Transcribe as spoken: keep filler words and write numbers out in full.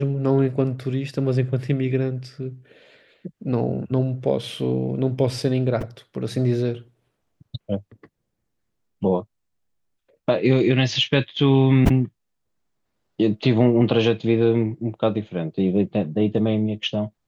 não enquanto turista, mas enquanto imigrante, não, não posso, não posso ser ingrato, por assim dizer. É, boa. Pá, eu, eu nesse aspecto, hum, eu tive um, um trajeto de vida um, um bocado diferente, e daí, ta- daí também a minha questão.